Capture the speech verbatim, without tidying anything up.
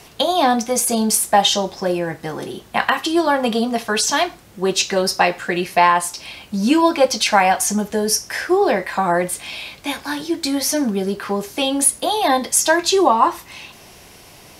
and the same special player ability. Now, after you learn the game the first time, which goes by pretty fast, you will get to try out some of those cooler cards that let you do some really cool things and start you off